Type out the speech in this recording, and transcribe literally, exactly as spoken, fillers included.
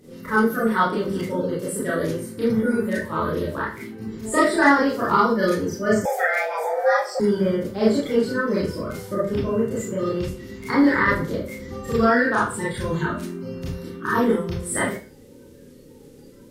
come from helping people with disabilities improve their quality of life. Sexuality for All Abilities was defined as a much-needed educational resource for people with disabilities and their advocates to learn about sexual health. I know, sex.